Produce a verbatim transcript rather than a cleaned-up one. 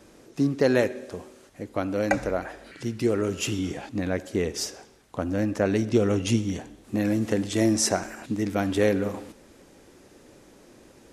L'intelletto è quando entra l'ideologia nella Chiesa, quando entra l'ideologia nell'intelligenza del Vangelo.